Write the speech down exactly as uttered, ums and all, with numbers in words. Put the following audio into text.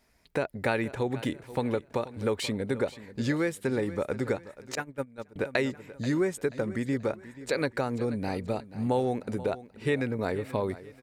ꯇ ꯒꯥꯔꯤ ꯊꯧꯕꯒꯤ ꯐꯪꯂꯛꯄ ꯂꯧꯁꯤꯡ ꯑꯗꯨꯒ ꯌꯨ ꯑꯦꯁꯇ ꯂꯩꯕ ꯑꯗꯨꯒ ꯆꯥꯡꯗꯝꯅꯕꯗ ꯑꯩ ꯌꯨ ꯑꯦꯁꯇ ꯇꯝꯕꯤꯔꯤꯕ ꯆꯠꯅ-ꯀꯥꯡꯂꯣꯟ ꯅꯥꯏꯕ ꯃꯑꯣꯡ ꯑꯗꯨꯗ ꯍꯦꯟꯅ ꯅꯨꯡꯉꯥꯏꯕ ꯐꯥꯎꯏ꯫